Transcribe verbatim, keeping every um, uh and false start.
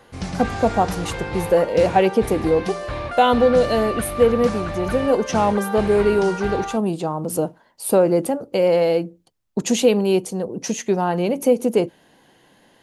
Kapı kapatmıştık, biz de e, hareket ediyorduk. Ben bunu e, üstlerime bildirdim ve uçağımızda böyle yolcuyla uçamayacağımızı söyledim. E, uçuş emniyetini, uçuş güvenliğini tehdit ettim.